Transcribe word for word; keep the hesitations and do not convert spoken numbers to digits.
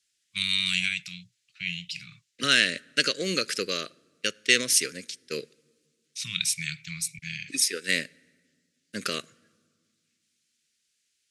ああ、意外と雰囲気が。はい。なんか音楽とかやってますよね、きっと。そうですね、やってますね。ですよね。なんか